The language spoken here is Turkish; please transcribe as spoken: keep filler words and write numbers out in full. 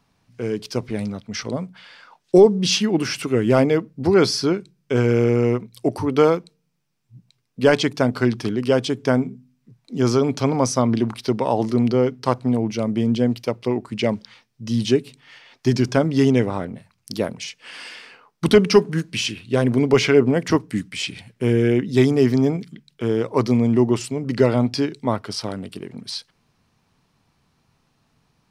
e, kitap yayınlatmış olan. O bir şey oluşturuyor. Yani burası e, okurda gerçekten kaliteli, gerçekten yazarını tanımasam bile bu kitabı aldığımda tatmin olacağım, beğeneceğim kitapları okuyacağım diyecek, dedirten bir yayın evi haline gelmiş. Bu tabii çok büyük bir şey. Yani bunu başarabilmek çok büyük bir şey. Ee, yayın evinin e, adının, logosunun bir garanti markası haline gelebilmesi.